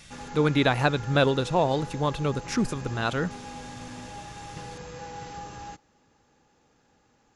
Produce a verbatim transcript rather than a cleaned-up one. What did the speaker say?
Though indeed I haven't meddled at all, if you want to know the truth of the matter.